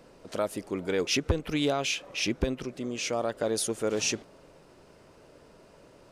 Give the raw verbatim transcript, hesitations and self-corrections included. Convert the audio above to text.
traficul greu și pentru Iași, și pentru Timișoara, care suferă și